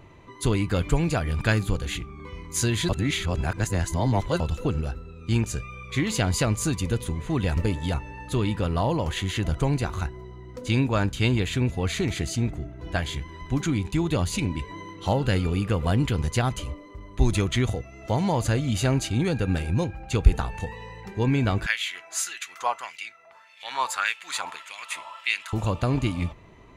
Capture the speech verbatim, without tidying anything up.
做一个庄稼人该做的事。此时的时候那个在扫毛回到的混乱，因此只想像自己的祖父两辈一样，做一个老老实实的庄稼汉。尽管田野生活甚是辛苦，但是不至于丢掉性命，好歹有一个完整的家庭。不久之后，黄茂才一厢情愿的美梦就被打破。国民党开始四处抓壮丁，黄茂才不想被抓去，便投靠当地运